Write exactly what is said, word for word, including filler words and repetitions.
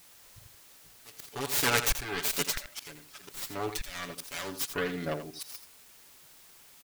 Also a tourist attraction for the small town of Salisbury Mills.